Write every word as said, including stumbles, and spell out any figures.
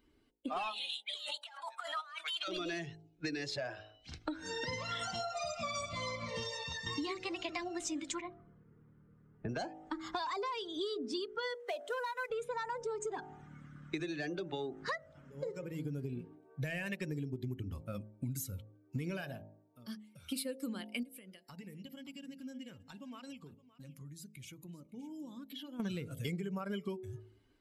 Ah? Ano man eh, Dinesha? Iyan ka nakatamu basindo chudan. Enda? Alla, ee jeep petrol ano diesel ano ചോദിച്ചതാ. ഇതിൽ രണ്ടും പോവും. ലോകപരിക്കുന്നതിൽ ഡയാനക്ക് എന്തെങ്കിലും ബുദ്ധിമുട്ടുണ്ടോ? ഉണ്ട് സർ. നിങ്ങൾ ആരാ? കിഷോർ കുമാർ, എന്റെ ഫ്രണ്ട്. അതിന് എന്റെ ഫ്രണ്ടിൽ കയറി നിൽക്കുന്ന എന്തിനാ? അല്പം മാറി നിൽക്കൂ. ഞാൻ പ്രൊഡ്യൂസർ കിഷോർ കുമാർ. ഓ, ആ കിഷോർ ആണല്ലേ? എങ്കിലും മാറി നിൽക്കൂ.